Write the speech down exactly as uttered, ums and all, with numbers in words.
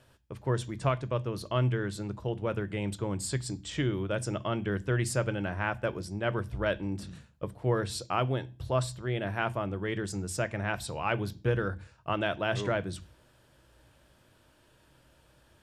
Of course, we talked about those unders in the cold weather games going six and two. That's an under. thirty-seven and a half. That was never threatened. Mm-hmm. Of course, I went plus three and a half on the Raiders in the second half, so I was bitter on that last Ooh. drive as well.